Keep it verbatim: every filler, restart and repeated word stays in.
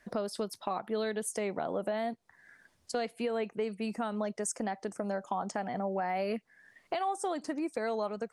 post what's popular to stay relevant. So I feel like they've become like disconnected from their content in a way. And also, like, to be fair, a lot of the